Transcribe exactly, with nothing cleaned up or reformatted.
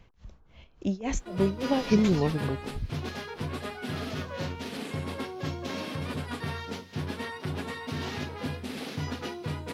И я с тобой не вожу. Или не может быть.